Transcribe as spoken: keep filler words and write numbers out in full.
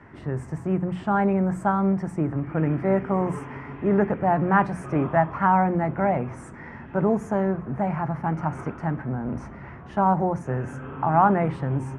pictures, to see them shining in the sun, to see them pulling vehicles. You look at their majesty, their power and their grace, but also they have a fantastic temperament. Shire horses are our nation's